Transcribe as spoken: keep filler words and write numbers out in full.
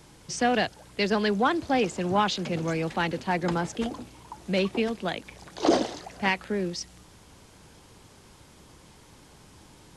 Soda, there's only one place in Washington where you'll find a tiger muskie. Mayfield Lake. Pat Cruz.